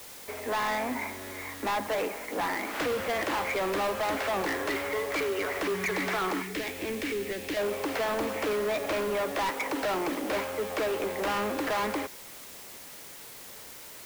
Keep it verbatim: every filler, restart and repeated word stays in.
Line, my baseline. Please turn off your mobile phone. Listen to your speakerphone. Get into the bass zone. Feel it in your backbone. Yesterday is long gone.